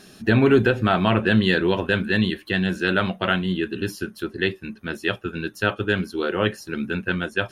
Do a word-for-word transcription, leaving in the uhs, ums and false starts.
Dda Mulud At Mɛemmer d amyaru, d amdan yefkan azal ameqqran i yidles d tutlayt n tmaziɣt. D netta i d amezwaru i yeslemden tamaziɣt